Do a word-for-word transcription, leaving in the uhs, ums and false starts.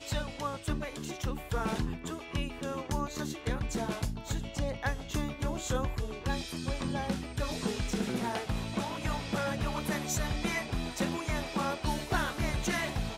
趁我准备一起出发，祝你和我小心掉价，世界安全由我守护，来自未来的都会解开，不用怕，有我在你身边。